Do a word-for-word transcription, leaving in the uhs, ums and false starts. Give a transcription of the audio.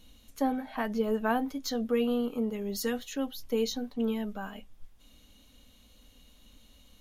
Stan had the advantage of bringing in the reserve troops stationed nearby.